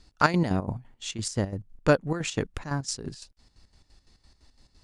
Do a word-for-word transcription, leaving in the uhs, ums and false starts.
"I know," she said, "but worship passes."